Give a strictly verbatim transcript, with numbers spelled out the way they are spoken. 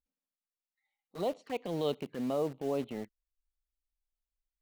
Let's take a look at the MOVE Voyager